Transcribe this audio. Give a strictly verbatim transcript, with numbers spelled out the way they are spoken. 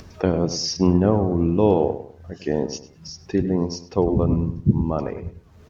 There's no law against stealing stolen money.